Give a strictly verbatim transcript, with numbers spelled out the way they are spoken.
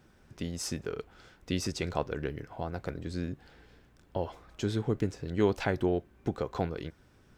第一次的第一次监考的人员的话，那可能就是哦，就是会变成又太多不可控的因。